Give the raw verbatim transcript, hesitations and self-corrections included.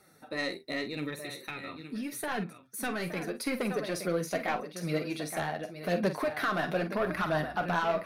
at, at University of Chicago. You've said so many things, but two things that just really stuck out to me that you just said. The, the quick comment, but important comment about